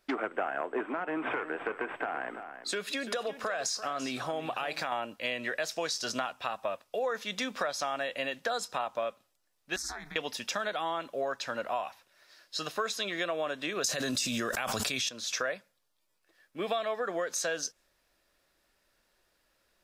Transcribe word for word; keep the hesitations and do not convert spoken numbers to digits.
you have dialed is not in service at this time. So if you double press on the home icon and your S-Voice does not pop up, or if you do press on it and it does pop up, this is be able to turn it on or turn it off. So the first thing you're going to want to do is head into your applications tray. Move on over to where it says